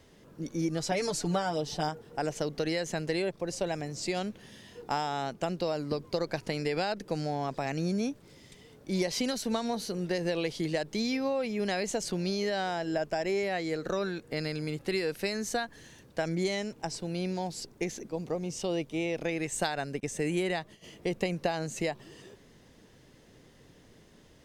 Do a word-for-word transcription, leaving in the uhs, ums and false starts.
Y nos habíamos sumado ya a las autoridades anteriores, por eso la mención a, tanto al doctor Castaing-Debat como a Paganini. Y allí nos sumamos desde el legislativo y una vez asumida la tarea y el rol en el Ministerio de Defensa, también asumimos ese compromiso de que regresaran, de que se diera esta instancia.